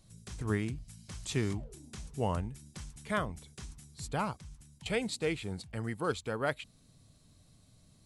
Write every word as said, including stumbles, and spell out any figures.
Three, two, one, count. Stop. Change stations and reverse direction.